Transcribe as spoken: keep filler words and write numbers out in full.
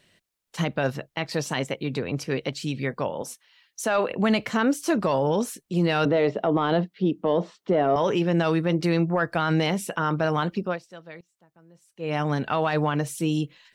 type of exercise that you're doing to achieve your goals. So when it comes to goals, you know, there's a lot of people still, even though we've been doing work on this, um, but a lot of people are still very stuck on the scale and, oh, I want to see